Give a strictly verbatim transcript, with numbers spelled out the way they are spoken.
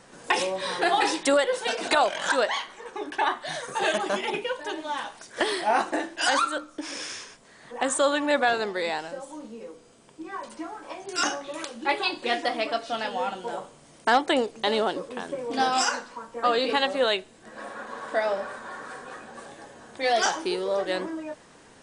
Oh, do it. Go. Do it. Oh God! I hiccuped and laughed. I still, I still think they're better than Brianna's. Yeah, don't anyone. I can't get the hiccups when I want them though. I don't think anyone can. No. Oh, you kind of feel like pro. I feel like a few, Logan.